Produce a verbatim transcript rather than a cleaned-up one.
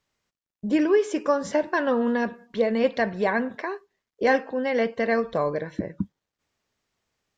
Di lui si conservano una pianeta bianca e alcune lettere autografe.